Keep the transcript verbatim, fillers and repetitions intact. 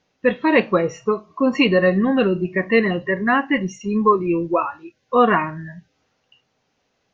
Per fare questo, considera il numero di catene alternate di simboli uguali, o run.